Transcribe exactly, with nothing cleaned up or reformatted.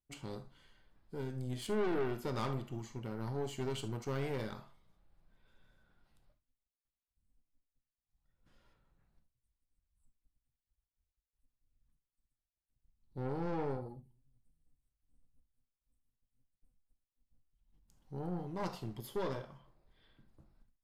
晨，呃，你是在哪里读书的？然后学的什么专业呀？哦哦，那挺不错的呀。